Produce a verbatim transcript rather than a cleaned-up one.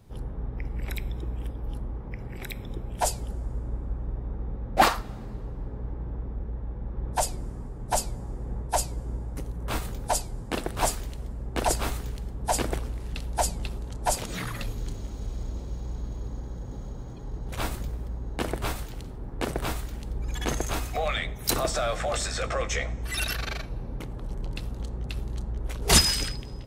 Hostile forces approaching.